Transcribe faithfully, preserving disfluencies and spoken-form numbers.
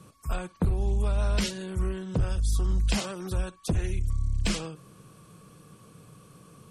I go out every night, sometimes I take drugs.